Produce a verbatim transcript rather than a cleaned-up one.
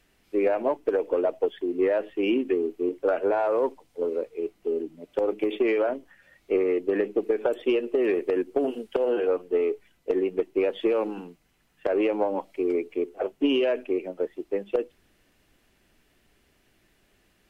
digamos, pero con la posibilidad, sí, de, de traslado por este, el motor que llevan, eh, del estupefaciente desde el punto de donde en la investigación sabíamos que, que partía, que es en Resistencia